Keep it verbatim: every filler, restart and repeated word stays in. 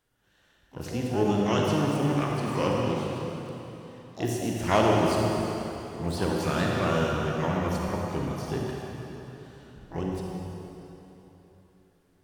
Das Lied wurde neunzehnhundertfünfundachtzig veröffentlicht. Ist Italo-Disco. Muss ja auch sein, weil wir brauchen was Popgymnastik. Und